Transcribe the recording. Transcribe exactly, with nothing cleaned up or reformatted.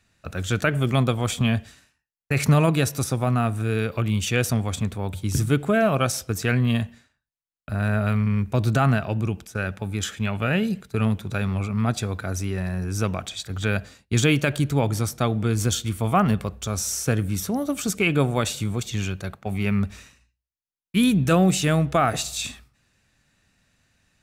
A także tak wygląda właśnie technologia stosowana w Olinsie. Są właśnie tłoki zwykłe oraz specjalnie um, poddane obróbce powierzchniowej, którą tutaj może macie okazję zobaczyć. Także jeżeli taki tłok zostałby zeszlifowany podczas serwisu, no to wszystkie jego właściwości, że tak powiem, idą się paść.